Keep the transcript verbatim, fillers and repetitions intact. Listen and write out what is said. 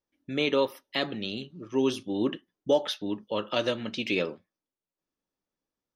Made of ebony, rosewood, boxwood or other material.